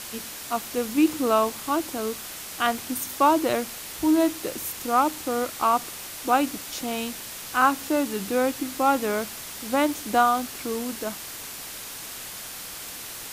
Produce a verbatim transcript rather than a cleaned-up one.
of the Wicklow Hotel, and his father pulled the strapper up by the chain after the dirty water went down through the